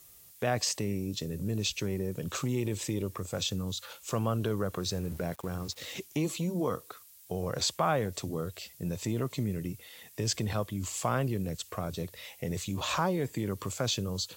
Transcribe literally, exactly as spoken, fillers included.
backstage and administrative and creative theater professionals from underrepresented backgrounds. If you work or aspire to work in the theater community, this can help you find your next project. And if you hire theater professionals